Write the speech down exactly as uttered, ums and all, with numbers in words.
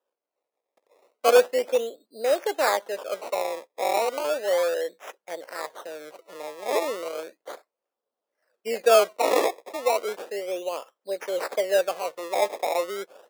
But if we can make a practice of saying all my words and actions in alignment, you go back to what we truly want, which is to live a healthy lifestyle. We,